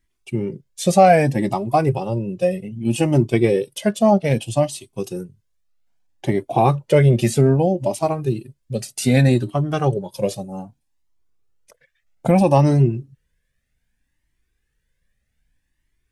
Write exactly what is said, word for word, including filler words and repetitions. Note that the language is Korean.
좀 수사에 되게 난관이 많았는데 요즘은 되게 철저하게 조사할 수 있거든. 되게 과학적인 기술로 막 사람들이 뭐 디엔에이도 판별하고 막 그러잖아. 그래서 나는